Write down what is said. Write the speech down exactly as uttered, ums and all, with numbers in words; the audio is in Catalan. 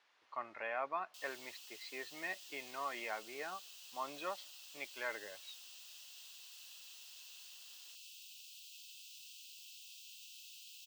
Conreava el misticisme i no hi havia monjos ni clergues.